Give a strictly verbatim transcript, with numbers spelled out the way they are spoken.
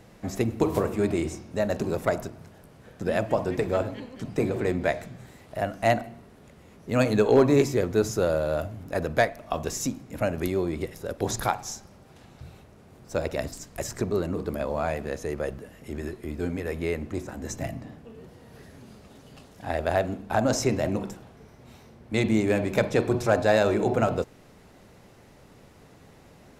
I'm staying put for a few days. Then I took the flight to, to the airport to take a to take a plane back. And and you know, in the old days, you have this uh, at the back of the seat in front of you, you get uh, postcards. So I can I scribble a note to my wife. I say, if, I, if you don't meet again, please understand. I have, I have I have not seen that note. Maybe when we capture Putrajaya, we open out the